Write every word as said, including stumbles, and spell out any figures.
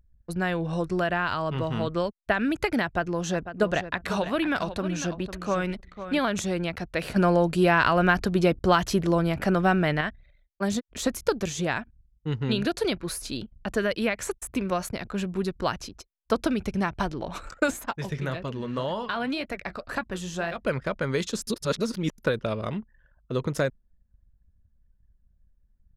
poznajú hodlera alebo mm-hmm. hodl. Tam mi tak napadlo, že dobre, ak dobre, hovoríme ak o tom, hovoríme že Bitcoin, tom, že Bitcoin nielen, že je nejaká technológia, ale má to byť aj platidlo, nejaká nová mena, lenže všetci to držia, mm-hmm. nikto to nepustí. A teda, jak sa s tým vlastne akože bude platiť? Toto mi tak napadlo. sa tak napadlo, no. Ale nie tak ako, chápeš, že... Chápem, chápem, vieš čo, sa s mi stretávam a dokonca aj